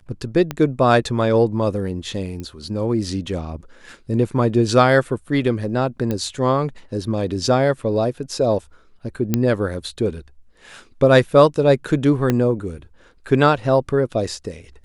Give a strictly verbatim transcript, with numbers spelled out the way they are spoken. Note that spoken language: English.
But to bid goodbye to my old mother in chains was no easy job, and if my desire for freedom had not been as strong as my desire for life itself, I could never have stood it. But I felt that I could do her no good, could not help her if I stayed.